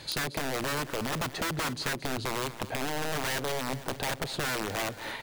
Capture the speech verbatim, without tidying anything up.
soaking a week, or maybe two good soakings a week, depending on the weather and the type of soil you have.